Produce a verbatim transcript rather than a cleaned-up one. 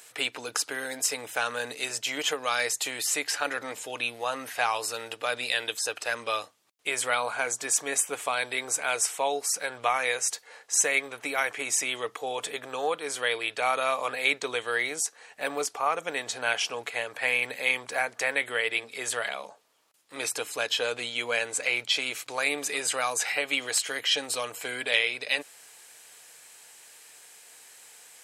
people experiencing famine is due to rise to six hundred forty-one thousand by the end of September. Israel has dismissed the findings as false and biased, saying that the I P C report ignored Israeli data on aid deliveries and was part of an international campaign aimed at denigrating Israel. Mister Fletcher, the U N's aid chief, blames Israel's heavy restrictions on food aid and